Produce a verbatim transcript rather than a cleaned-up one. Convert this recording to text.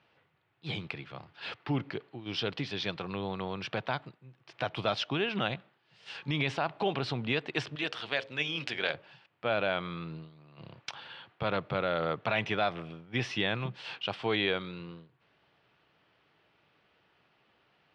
E é incrível, porque os artistas entram no, no, no espetáculo, está tudo às escuras, não é? Ninguém sabe, compra-se um bilhete, esse bilhete reverte na íntegra para, para, para, para a entidade desse ano. Já foi... Um,